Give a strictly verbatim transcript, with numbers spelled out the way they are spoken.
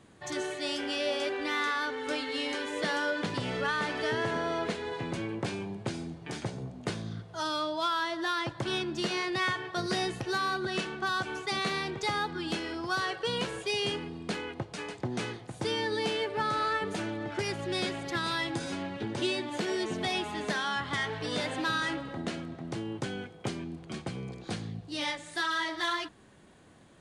To sing it now for you, so here I go. Oh, I like Indianapolis lollipops and W I B C. Silly rhymes, Christmas time, kids whose faces are happy as mine. Yes, I like